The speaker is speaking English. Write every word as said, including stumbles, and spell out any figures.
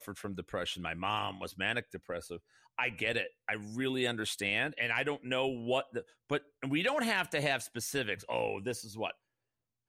from depression. My mom was manic depressive. I get it. I really understand. And I don't know what, the, but we don't have to have specifics. Oh, this is what.